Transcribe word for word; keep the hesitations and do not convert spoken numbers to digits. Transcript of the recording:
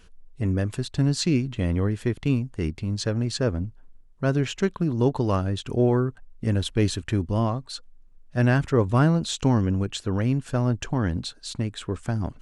In Memphis, Tennessee, January fifteenth, eighteen seventy-seven, rather strictly localized or in a space of two blocks, and after a violent storm in which the rain fell in torrents, snakes were found.